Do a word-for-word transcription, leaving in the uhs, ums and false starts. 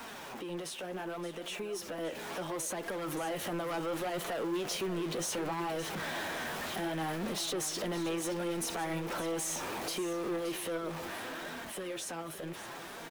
being destroyed, not only the trees, but the whole cycle of life and the love of life that we too need to survive. And um, it's just an amazingly inspiring place to really feel, feel yourself and